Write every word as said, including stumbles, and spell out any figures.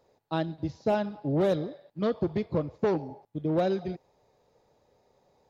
and discern well, not to be conformed to the worldly